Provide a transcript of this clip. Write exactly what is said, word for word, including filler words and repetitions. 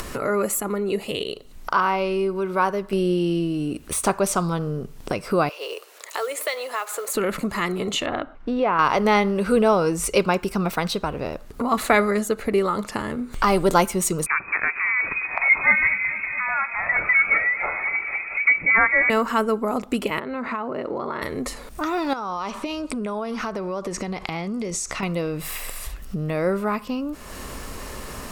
or with someone you hate? I would rather be stuck with someone like who I hate. At least then you have some sort of companionship. Yeah, and then who knows, it might become a friendship out of it. Well, forever is a pretty long time. I would like to assume it's... know how the world began or how it will end? I don't know. I think knowing how the world is going to end is kind of nerve-wracking.